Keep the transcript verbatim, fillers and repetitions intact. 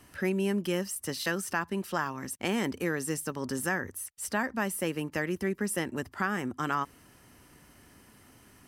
premium gifts to show-stopping flowers, and irresistible desserts. Start by saving thirty-three percent with Prime on all...